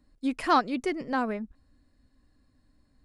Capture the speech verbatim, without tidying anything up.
You can't. You didn't know him.